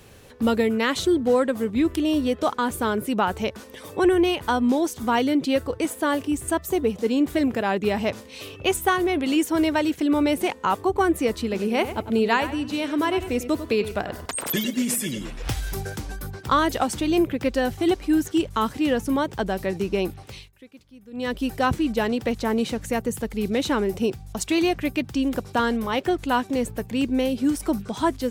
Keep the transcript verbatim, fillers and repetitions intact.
मगर national board of review के लिए ये तो आसान सी बात है। उन्होंने अ मोस्ट वायलेंट ईयर को इस साल की सबसे बेहतरीन फिल्म करार दिया है। इस साल में रिलीज होने वाली फिल्मों में से आपको कौन सी अच्छी लगी है? अपनी राय दीजिए हमारे फेसबुक पेज पर। बीबीसी। आज ऑस्ट्रेलियन क्रिकेटर फिलिप ह्यूज की आखिरी रस्मात अदा कर दी गईं। क्रिकेट की दुनिया की काफी जानी पहचानी शख्सियत इस तकरीब में शामिल थीं। ऑस्ट्रेलिया क्रिकेट टीम कप्तान माइकल क्लार्क ने इस तकरीब में ह्यूज को बहुत